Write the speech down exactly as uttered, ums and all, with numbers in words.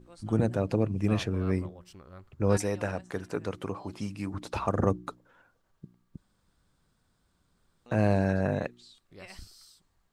الجونة تعتبر مدينة Oh well, I'm شبابية، not watching it then. اللي هو زي دهب كده، تقدر تروح وتيجي وتتحرك. آه Yes.